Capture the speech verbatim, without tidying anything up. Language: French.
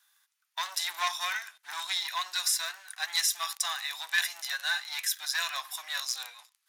Andy Warhol, Laurie Anderson, Agnès Martin et Robert Indiana y exposèrent leurs premières œuvres.